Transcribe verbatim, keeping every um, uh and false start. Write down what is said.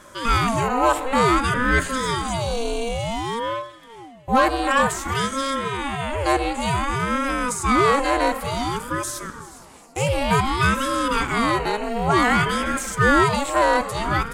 الرحمن الرحيم والعصر إن الإنسان لفي خسر إلا الذين آمنوا وعملوا الصالحات